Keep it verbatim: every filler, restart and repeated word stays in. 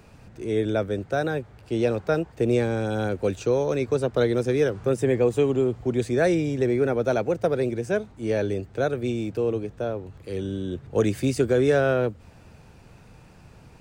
En las ventanas, que ya no están, tenía colchón y cosas para que no se vieran. Entonces me causó curiosidad y le pegué una patada a la puerta para ingresar. Y al entrar vi todo lo que estaba, el orificio que había